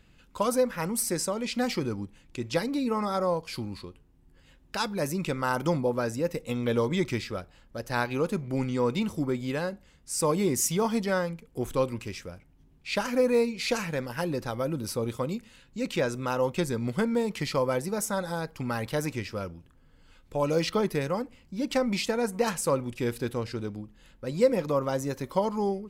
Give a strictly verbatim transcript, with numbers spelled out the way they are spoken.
کاظم هنوز سه سالش نشده بود که جنگ ایران و عراق شروع شد. قبل از اینکه مردم با وضعیت انقلابی کشور و تغییرات بنیادین خوب بگیرن، سایه سیاه جنگ افتاد رو کشور. شهر ری، شهر محل تولد ساریخانی، یکی از مراکز مهم کشاورزی و صنعت تو مرکز کشور بود. پالایشگاه تهران یکم بیشتر از ده سال بود که افتتاح شده بود و یه مقدار وضعیت کار رو